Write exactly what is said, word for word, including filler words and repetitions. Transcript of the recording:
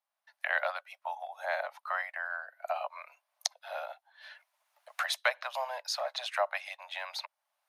There are other people who have greater um, uh, perspectives on it, so I just drop a hidden gem